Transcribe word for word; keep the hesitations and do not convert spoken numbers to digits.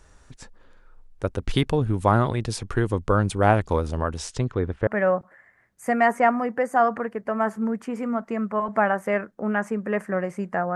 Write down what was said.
that the people who violently disapprove of Burns' radicalism are distinctly the Pero se me hacía muy pesado porque tomas muchísimo tiempo para hacer una simple florecita.